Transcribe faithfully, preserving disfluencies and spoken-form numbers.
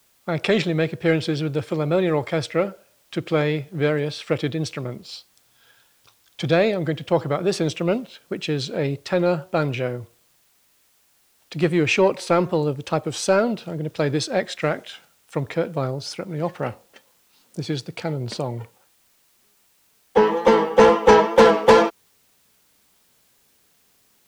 I occasionally make appearances with the Philharmonia Orchestra to play various fretted instruments. Today I'm going to talk about this instrument, which is a tenor banjo. To give you a short sample of the type of sound, I'm going to play this extract from Kurt Weill's Threepenny Opera. This is the Canon Song.